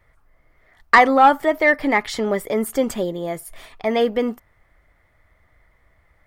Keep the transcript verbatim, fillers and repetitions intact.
I love that their connection was instantaneous, and they've been